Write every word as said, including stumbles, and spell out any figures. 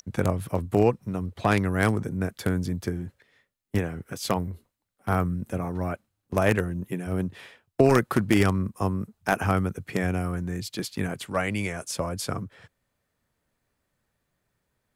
that I've I've bought, and I'm playing around with it, and that turns into, you know, a song um, that I write later, and you know, and or it could be I'm I'm at home at the piano and there's just, you know, it's raining outside, so I'm